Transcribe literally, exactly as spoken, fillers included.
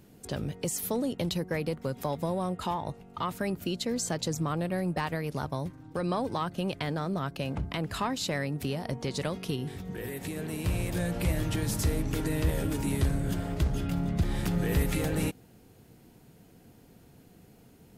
is fully integrated with Volvo On Call, offering features such as monitoring battery level, remote locking and unlocking, and car sharing via a digital key. But if you leave again, just take me there with you. But if you leave